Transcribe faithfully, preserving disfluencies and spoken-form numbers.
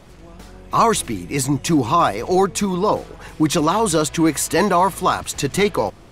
Our speed isn't too high or too low, which allows us to extend our flaps to take off